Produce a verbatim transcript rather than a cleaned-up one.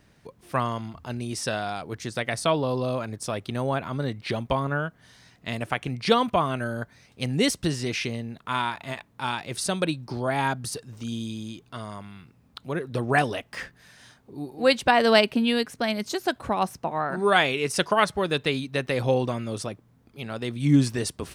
from Anissa, which is like I saw Lolo and it's like, you know what, I'm gonna jump on her, and if I can jump on her in this position, uh, uh, if somebody grabs the um what the relic. Which, by the way, can you explain? It's just a crossbar, right? It's a crossbar that they that they hold on those, like, you know, they've used this before.